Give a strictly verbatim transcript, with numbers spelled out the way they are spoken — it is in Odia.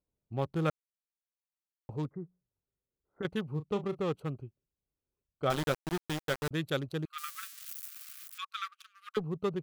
ମତେ ଲାଗୁଚି ସେଠି ଭୂତପ୍ରେତ ଅଛନ୍ତି । କାଲି ରାତିରେ ସେଇ ଜାଗା ଦେଇ ଚାଲି ଚାଲି ଗଲାବେଳେ ମତେ ଲାଗୁଚି ମୁଁ ଗୋଟେ ଭୂତ ଦେଖି ।